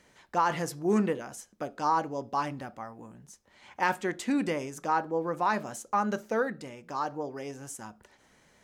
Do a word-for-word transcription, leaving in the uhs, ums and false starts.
God has wounded us, but God will bind up our wounds. After two days, God will revive us. On the third day, God will raise us up.